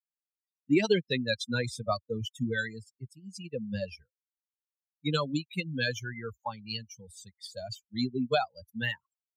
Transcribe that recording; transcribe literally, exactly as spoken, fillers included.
The other thing that's nice about those two areas, it's easy to measure. You know, we can measure your financial success really well. It's math.